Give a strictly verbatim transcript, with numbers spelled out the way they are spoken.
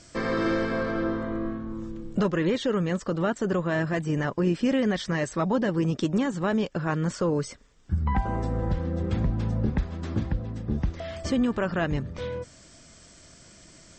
Добрый вечер, у Менску двадцать другая гадзіна. У эфіры «Начная свабода», вынікі дня, з вами Ганна Соусь. Сёння ў праграме.